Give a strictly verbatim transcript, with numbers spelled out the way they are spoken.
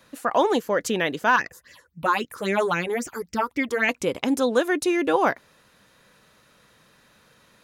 for only fourteen ninety-five. Bite Clear aligners are doctor-directed and delivered to your door.